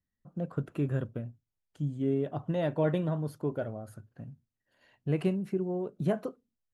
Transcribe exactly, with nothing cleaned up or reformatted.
अपने खुद के घर पे कि ये अपने अकॉर्डिंग हम उसको करवा सकते हैं। लेकिन फिर वो या तो